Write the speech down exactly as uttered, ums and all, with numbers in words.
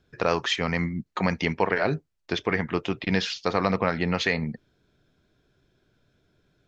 traducción en, como en tiempo real. Entonces, por ejemplo, tú tienes, estás hablando con alguien, no sé, en